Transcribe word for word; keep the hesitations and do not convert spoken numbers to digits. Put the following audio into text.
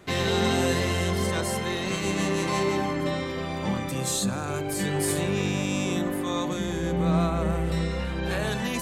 Durch das Licht und die Schatten ziehen vorüber.